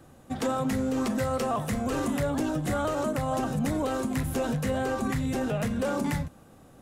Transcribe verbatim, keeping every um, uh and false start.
قاموا درخ وياه جاره موقفه دابي العلم